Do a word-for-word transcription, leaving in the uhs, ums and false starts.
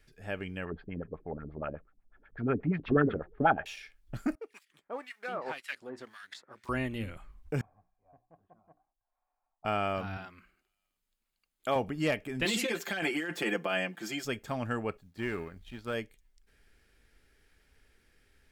having never seen it before in his life. Because like these germs are fresh. How would you know? High-tech laser marks are brand new. um, um. Oh, but yeah, then she gets kind of irritated by him because he's like telling her what to do, and she's like,